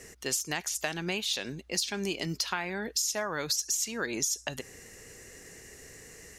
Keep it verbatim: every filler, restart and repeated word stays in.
This next animation is from the entire Seiros series of the